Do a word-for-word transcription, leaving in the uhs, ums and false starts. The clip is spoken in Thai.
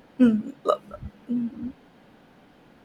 อืม แบบ อืม